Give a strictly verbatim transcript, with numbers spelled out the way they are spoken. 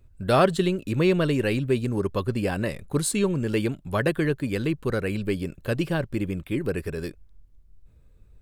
டார்ஜிலிங் இமயமலை ரயில்வேயின் ஒரு பகுதியான குர்சியோங் நிலையம் வடகிழக்கு எல்லைப்புற ரயில்வேயின் கதிஹார் பிரிவின் கீழ் வருகிறது.